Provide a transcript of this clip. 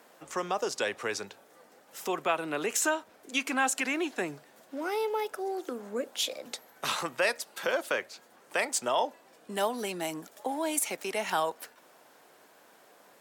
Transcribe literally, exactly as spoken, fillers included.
For a Mother's Day present. Thought about an Alexa? You can ask it anything. Why am I called Richard? Oh, that's perfect. Thanks, Noel. Noel Leeming, always happy to help.